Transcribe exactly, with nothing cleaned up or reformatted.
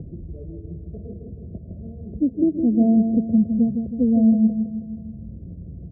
Купи, пожалуйста, конфет Лэнд.